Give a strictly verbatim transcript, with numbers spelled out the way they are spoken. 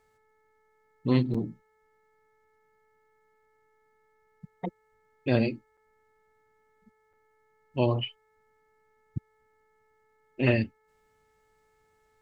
Uhum. É, lógico. É.